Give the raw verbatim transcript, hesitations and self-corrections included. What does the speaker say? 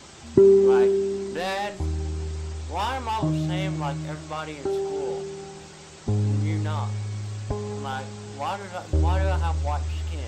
Like, Dad, why am I the same like everybody in school? And you're not. Like, why do I, why do I have white skin?